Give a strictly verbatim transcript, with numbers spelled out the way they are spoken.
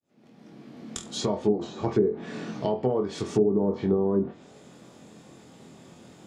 So I thought, fuck it, I'll buy this for four ninety-nine.